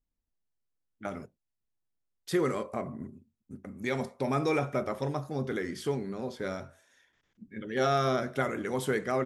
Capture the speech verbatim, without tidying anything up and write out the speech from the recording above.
Claro. Sí, bueno, am, digamos, tomando las plataformas como televisión, ¿no? O sea, en realidad, claro, el negocio de cable